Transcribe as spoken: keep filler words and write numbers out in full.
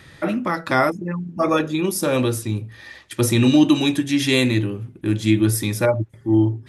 Pra limpar a casa é um pagodinho um samba, assim. Tipo assim, não mudo muito de gênero, eu digo assim, sabe? Tipo,